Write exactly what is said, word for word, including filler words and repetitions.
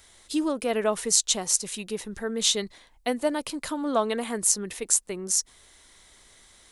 He will get it off his chest if you give him permission, and then I can come along in a hansom and fix things."